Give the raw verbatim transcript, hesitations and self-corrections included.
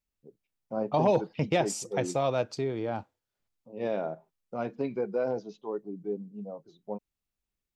I oh, yes, I saw that too. Yeah. Yeah. And I think that that has historically been, you know, because one